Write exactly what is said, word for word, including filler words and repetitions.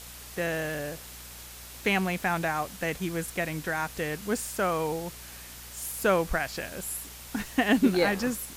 the family found out that he was getting drafted was so, so precious. And yeah. I just,